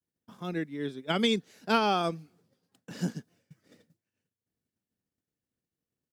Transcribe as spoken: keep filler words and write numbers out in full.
a hundred years ago. I mean, um,